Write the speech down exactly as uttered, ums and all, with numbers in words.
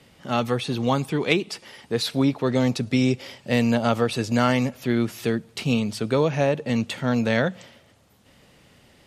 uh, verses one through eight. This week we're going to be in uh, verses nine through thirteen. So go ahead and turn there.